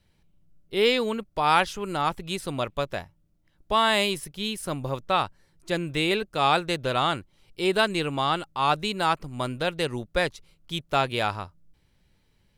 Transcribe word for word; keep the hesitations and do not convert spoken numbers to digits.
एह् हून पार्श्वनाथ गी समर्पत ऐ, भाएं इसगी संभवतः चंदेल काल दे दुरान एह्‌दा निर्मान आदिनाथ मंदर दे रूपै च कीता गेआ हा।